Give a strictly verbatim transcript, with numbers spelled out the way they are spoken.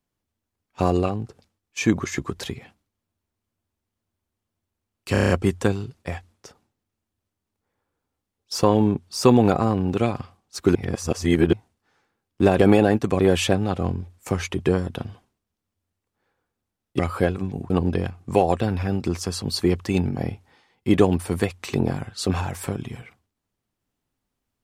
Halland tjugohundratjugotre. Kapitel ett. Som så många andra skulle häsas i vid lär jag mena inte bara erkänna dem först i döden. Jag var självmogen om det var den händelse som svepte in mig i de förvecklingar som här följer.